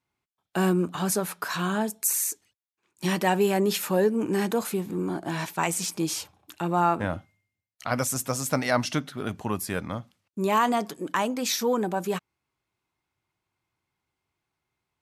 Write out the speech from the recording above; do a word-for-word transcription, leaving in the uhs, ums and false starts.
Ähm, House of Cards, ja, da wir ja nicht folgen, na doch, wir, äh, weiß ich nicht, aber... Ja. Ah, das ist, das ist dann eher am Stück produziert, ne? Ja, na, eigentlich schon, aber wir